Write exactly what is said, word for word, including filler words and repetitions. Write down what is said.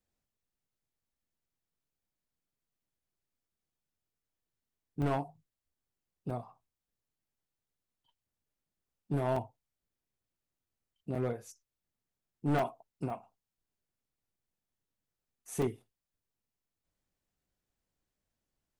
No, no, no, no lo es. No, no, sí,